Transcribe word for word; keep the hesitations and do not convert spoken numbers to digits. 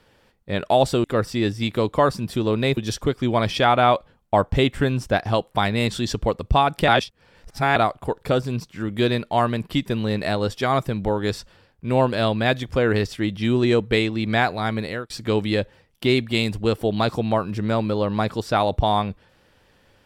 And also Garcia, Zico, Carson, Tulo, Nathan. We just quickly want to shout out our patrons that help financially support the podcast. Shout out Court Cousins, Drew Gooden, Armin, Keithan Lynn, Ellis, Jonathan Borges, Norm L, Magic Player History, Julio Bailey, Matt Lyman, Eric Segovia, Gabe Gaines, Wiffle, Michael Martin, Jamel Miller, Michael Salapong,